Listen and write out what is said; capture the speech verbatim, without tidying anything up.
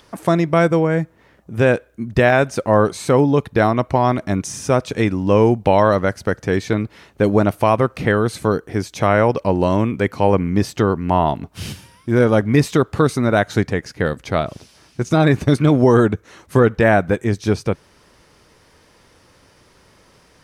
Funny, by the way, that dads are so looked down upon and such a low bar of expectation that when a father cares for his child alone, they call him Mister Mom. They're like Mister Person that actually takes care of child. It's not. There's no word for a dad that is just a